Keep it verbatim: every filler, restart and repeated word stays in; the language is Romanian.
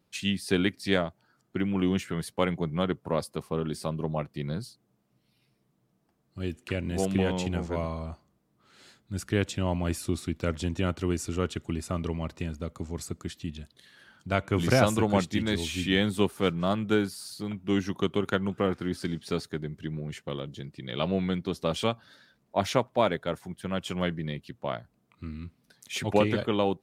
și selecția primului unsprezece mi se pare în continuare proastă fără Lisandro Martinez. Uite, chiar ne scria vom, cineva ne scria cineva mai sus, uite, Argentina trebuie să joace cu Lisandro Martinez dacă vor să câștige. Dacă vrea Lisandro să Martinez și Enzo Fernandez sunt doi jucători care nu prea ar trebui să lipsească din primul unsprezece al Argentinei. La momentul ăsta așa, așa pare că ar funcționa cel mai bine echipa aia. Mm-hmm. Și okay, poate că la o